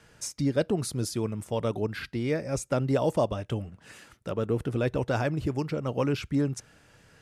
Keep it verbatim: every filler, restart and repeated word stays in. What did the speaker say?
die Rettungsmission im Vordergrund stehe, erst dann die Aufarbeitung. Dabei dürfte vielleicht auch der heimliche Wunsch eine Rolle spielen,